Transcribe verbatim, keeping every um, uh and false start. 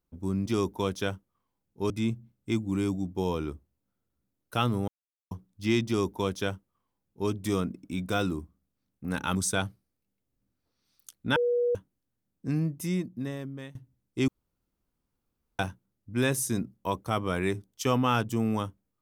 bụ ndị Okocha, ụdị egwuregwu bọọlụ, Kanu Nwankwo, J J Okocha, Odion Ighalo na Amusa. N'aka ndị na-eme egwu a, Blessing Okabare, Chioma Ajunwa